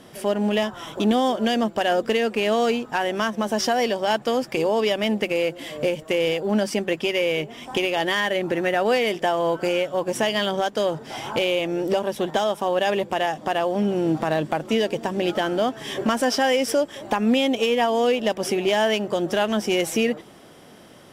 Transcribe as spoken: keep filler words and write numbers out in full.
Fórmula y no, no hemos parado. Creo que hoy, además, más allá de los datos, que obviamente que este, uno siempre quiere, quiere ganar en primera vuelta o que, o que salgan los datos, eh, los resultados favorables para, para, un, para el partido que estás militando, más allá de eso, también era hoy la posibilidad de encontrarnos y decir